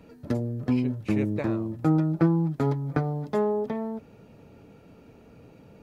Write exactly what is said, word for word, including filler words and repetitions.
shift, shift down.